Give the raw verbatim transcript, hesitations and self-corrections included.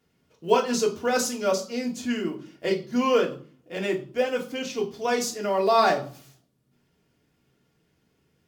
What is oppressing us into a good and a beneficial place in our life?